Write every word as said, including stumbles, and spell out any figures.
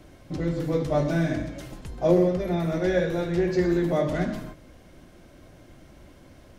பேசும்போது பார்த்தேன், அவர் வந்து நான் நிறைய எல்லா நிகழ்ச்சிகளையும் பார்ப்பேன்.